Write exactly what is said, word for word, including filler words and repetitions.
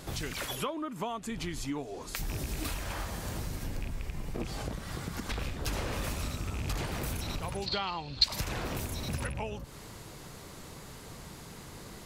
Zone advantage is yours. Double down. Triple.